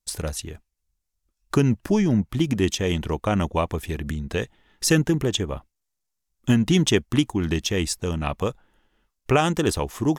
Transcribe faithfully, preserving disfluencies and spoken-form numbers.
demonstrație. Când pui un plic de ceai într-o cană cu apă fierbinte, se întâmplă ceva. În timp ce plicul de ceai stă în apă, plantele sau fructele